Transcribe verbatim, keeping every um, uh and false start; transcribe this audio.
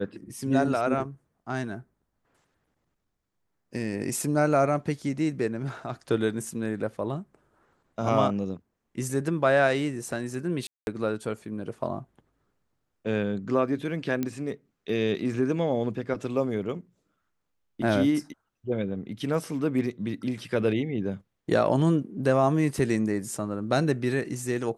Evet, benim İsimlerle isim aram aynı. Ee, isimlerle aram pek iyi değil benim aktörlerin isimleriyle falan. Aha, Ama anladım. izledim, bayağı iyiydi. Sen izledin mi hiç Gladiator filmleri falan? Ee, Gladiatör'ün kendisini e, izledim ama onu pek hatırlamıyorum. İkiyi Evet. izlemedim. İki nasıldı? Bir, bir ilki kadar iyi miydi? Ya onun devamı niteliğindeydi sanırım. Ben de biri izleyeli o